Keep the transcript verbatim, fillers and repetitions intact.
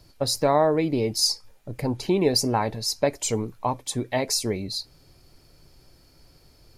A star radiates a continuous light spectrum up to X-rays.